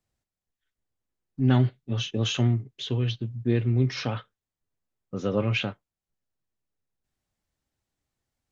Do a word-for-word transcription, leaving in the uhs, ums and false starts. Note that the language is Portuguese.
Não, eles, eles são pessoas de beber muito chá. Eles adoram chá.